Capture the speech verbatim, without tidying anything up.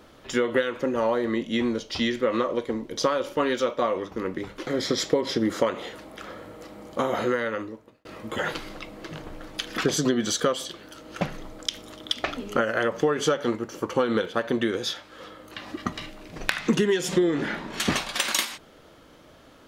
do a grand finale of me eating this cheese, but I'm not looking, it's not as funny as I thought it was going to be. This is supposed to be funny. Oh man, I'm, okay. This is going to be disgusting. I, I got forty seconds for twenty minutes. I can do this. Give me a spoon.